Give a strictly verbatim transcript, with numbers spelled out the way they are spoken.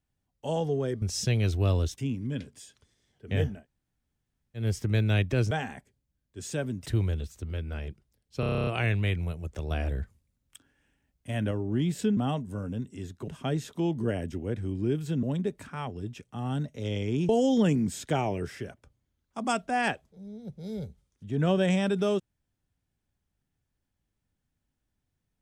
all the way and sing as well as fifteen minutes to yeah. midnight. And it's to midnight doesn't back to seventeen minutes to midnight. So Iron Maiden went with the latter. And a recent Mount Vernon is a high school graduate who lives in going to college on a bowling scholarship. How about that? Mm-hmm. Did you know they handed those?